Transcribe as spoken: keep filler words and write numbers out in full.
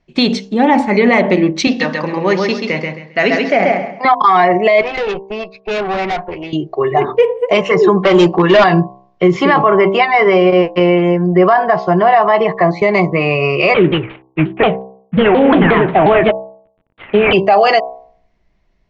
Stitch, y ahora salió la de Peluchito, como vos dijiste. ¿La viste? No, la de Lilo y Stitch, qué buena película. Ese es un peliculón. Encima sí, porque tiene de, eh, de banda sonora varias canciones de Elvis. ¿Viste? De una. Está buena. Sí, está buena.